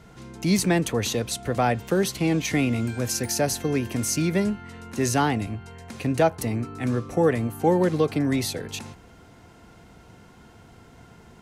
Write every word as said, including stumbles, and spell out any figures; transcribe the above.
These mentorships provide first-hand training with successfully conceiving, designing, conducting, and reporting forward-looking research